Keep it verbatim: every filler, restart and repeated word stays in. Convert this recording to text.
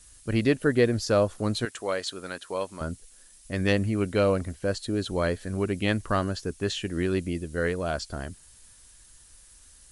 But he did forget himself once or twice within a twelve-month, and then he would go and confess to his wife and would again promise that this should really be the very last time.